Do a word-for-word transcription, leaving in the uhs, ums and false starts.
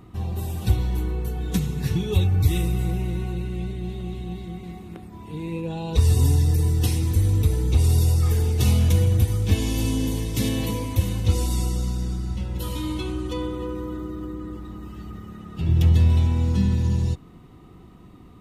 그 언제라도